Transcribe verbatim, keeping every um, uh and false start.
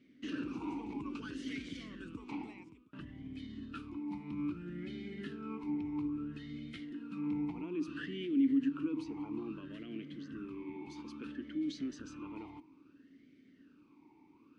Voilà, l'esprit au niveau du club, c'est vraiment, bah voilà, on est tous des, on se respecte tous, hein, ça c'est la valeur